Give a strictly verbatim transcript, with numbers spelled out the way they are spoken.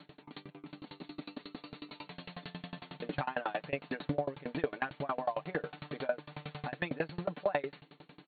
in China, I think there's more we can do, and that's why we're all here, because I think this is the place